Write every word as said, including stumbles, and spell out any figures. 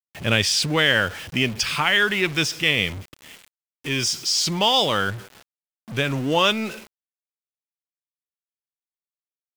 And I swear, the entirety of this game is smaller than one